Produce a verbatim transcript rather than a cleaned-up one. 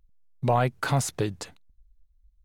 Bicuspid.